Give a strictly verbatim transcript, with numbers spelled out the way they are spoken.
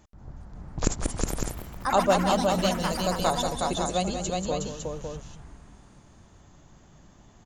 Абонент какашек, перезвоните позже.